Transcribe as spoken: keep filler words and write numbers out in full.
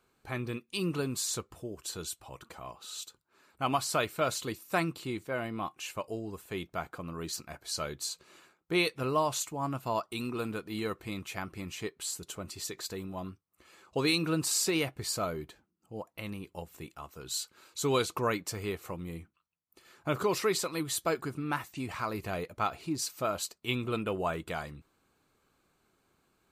and an England supporters podcast. Now, I must say, firstly, thank you very much for all the feedback on the recent episodes. Be it the last one of our England at the European Championships, the twenty sixteen one, or the England C episode, or any of the others. It's always great to hear from you. And of course, recently we spoke with Matthew Halliday about his first England away game.